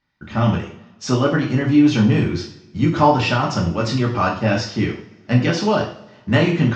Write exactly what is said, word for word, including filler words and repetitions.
For comedy, celebrity interviews, or news, you call the shots on what's in your podcast queue. And guess what? Now you can